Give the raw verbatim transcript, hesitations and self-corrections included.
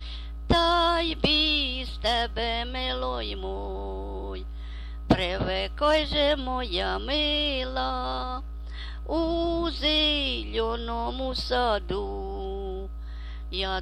Taj bez тебе, милой мой, привикай же, моя мила, у зеленому саду. Я